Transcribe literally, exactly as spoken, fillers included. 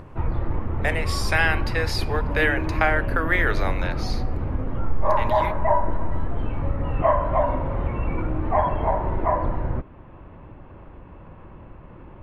Many scientists work their entire careers on this. And you...